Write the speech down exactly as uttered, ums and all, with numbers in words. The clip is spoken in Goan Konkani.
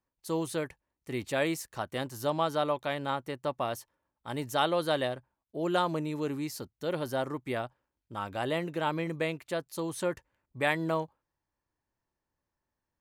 चवसठ त्रेचाळीस खात्यांत जमा जालो काय ना तें तपास, आनी जालो जाल्यार ओला मनी वरवीं सत्तर हजार रुपया नागालँड ग्रामीण बँक च्या चवसठ ब्याण्णव